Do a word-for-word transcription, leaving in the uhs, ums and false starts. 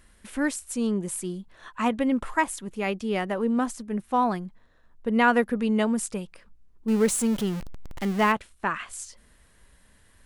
First seeing the sea, I had been impressed with the idea that we must have been falling, but now there could be no mistake. We were sinking, and that fast.